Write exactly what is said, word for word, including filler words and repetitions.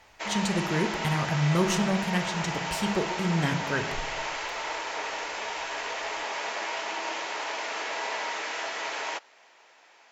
to the group and our emotional connection to the people in that group.